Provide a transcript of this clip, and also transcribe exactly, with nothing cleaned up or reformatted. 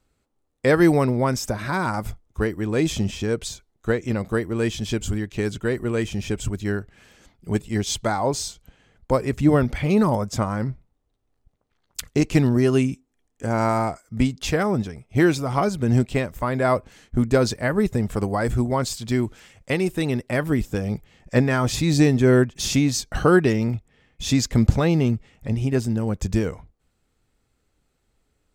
everyone wants to have great relationships, great, you know, great relationships with your kids, great relationships with your, with your spouse. But if you are in pain all the time, it can really uh, be challenging. Here's the husband who can't find out, who does everything for the wife, who wants to do anything and everything. And now she's injured, she's hurting, she's complaining, and he doesn't know what to do.